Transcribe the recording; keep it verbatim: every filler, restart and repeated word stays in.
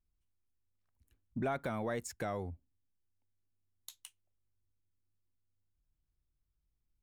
Black and white cow.